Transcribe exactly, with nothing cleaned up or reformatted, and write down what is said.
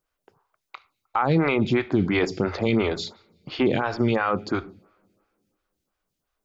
I need you to be spontaneous. He asked me out to